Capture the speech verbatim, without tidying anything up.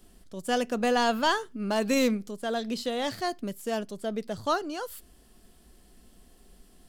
את רוצה לקבל אהבה? מדהים. את רוצה להרגיש שייכת? מצוין. את רוצה ביטחון? יופי.